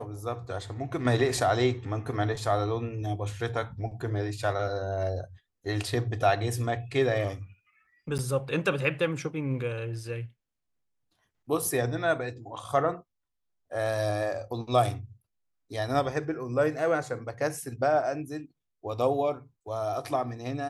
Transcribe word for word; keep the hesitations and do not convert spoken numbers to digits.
بالظبط، عشان ممكن ما يليقش عليك، ممكن ما يليقش على لون بشرتك، ممكن ما يليقش على الشيب بتاع جسمك كده يعني. بالظبط. انت بتحب تعمل شوبينج آه، ازاي؟ بص يعني انا بقيت مؤخرا آه اونلاين. يعني انا بحب الاونلاين قوي عشان بكسل بقى انزل وادور واطلع من هنا